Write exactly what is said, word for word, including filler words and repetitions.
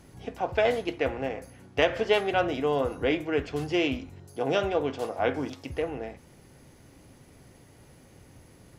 힙합 팬이기 때문에 데프잼이라는 이런 레이블의 존재의 영향력을 저는 알고 있기 때문에